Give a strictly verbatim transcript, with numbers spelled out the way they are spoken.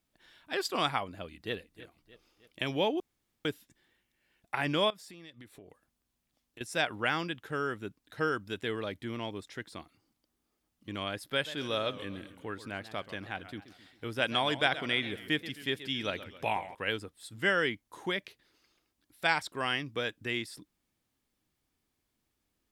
I just don't know how in the hell you did it. You know? And what with, I know I've seen it before. It's that rounded curve that curb that they were like doing all those tricks on. You know, I especially loved, and of course, Snacks Top ten had it too. It was that nollie back one eighty to fifty fifty, like bonk, right? It was a very quick, fast grind, but they